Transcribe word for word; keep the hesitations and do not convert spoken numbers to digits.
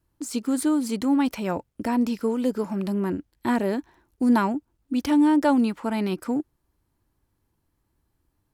जिगुजौ जिद' मायथाइयाव गान्धीखौ लोगो हमदोंमोन आरो उनाव बिथाङा गावनि फरायनायखौ